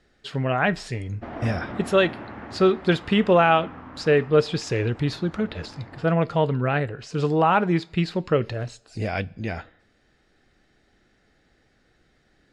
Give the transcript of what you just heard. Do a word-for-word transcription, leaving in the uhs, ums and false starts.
from what I've seen, yeah, it's like, so there's people out, say, let's just say they're peacefully protesting, because I don't want to call them rioters. There's a lot of these peaceful protests. Yeah, I, yeah.